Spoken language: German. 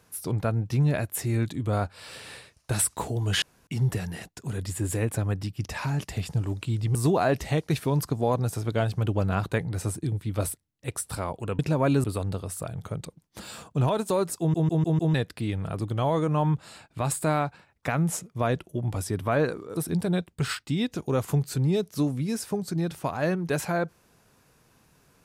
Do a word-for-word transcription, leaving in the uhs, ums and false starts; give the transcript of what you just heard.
und dann Dinge erzählt über das komische Internet oder diese seltsame Digitaltechnologie, die so alltäglich für uns geworden ist, dass wir gar nicht mehr drüber nachdenken, dass das irgendwie was extra oder mittlerweile Besonderes sein könnte. Und heute soll es um, um, um, um, um Net gehen, also genauer genommen, was da ganz weit oben passiert, weil das Internet besteht oder funktioniert so, wie es funktioniert, vor allem deshalb,